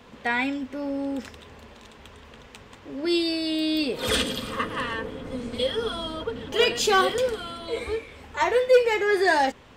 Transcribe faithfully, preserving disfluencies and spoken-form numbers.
Time to wee. Trick shot. I don't think that was a